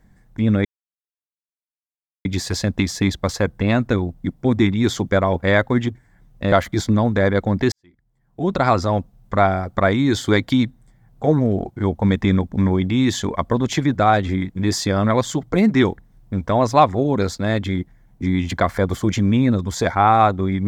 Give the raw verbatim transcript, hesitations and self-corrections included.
vindo aí de sessenta e seis para setenta, o que poderia superar o recorde. É, acho que isso não deve acontecer. Outra razão para isso é que, como eu comentei no, no início, a produtividade nesse ano ela surpreendeu. Então as lavouras, né, de, de, de café do sul de Minas, do Cerrado e